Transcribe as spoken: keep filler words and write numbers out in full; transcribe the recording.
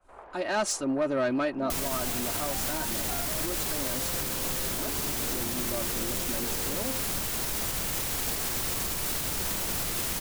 I asked them whether I might not lodge in the house that night, to which they answered, "What? Will you love English men still?"